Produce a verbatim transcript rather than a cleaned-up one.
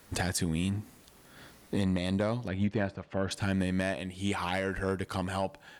Tatooine in Mando. Like, you think that's the first time they met and he hired her to come help